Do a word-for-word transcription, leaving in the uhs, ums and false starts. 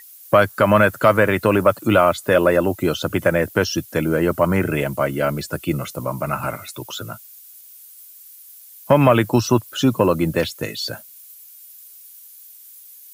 Vaikka monet kaverit olivat yläasteella ja lukiossa pitäneet pössyttelyä jopa mirrien paijaamista kiinnostavampana harrastuksena. Homma oli kussut psykologin testeissä.